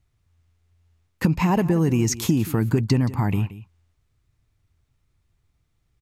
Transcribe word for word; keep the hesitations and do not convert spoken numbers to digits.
Compatibility is key for a good dinner party.